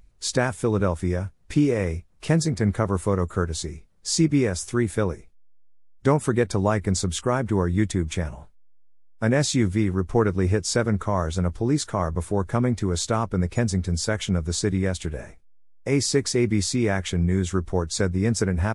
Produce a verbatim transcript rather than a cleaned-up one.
Staff Philadelphia, P A, Kensington cover photo courtesy, C B S three Philly. Don't forget to like and subscribe to our YouTube channel. An S U V reportedly hit seven cars and a police car before coming to a stop in the Kensington section of the city yesterday. A six A B C Action News report said the incident happened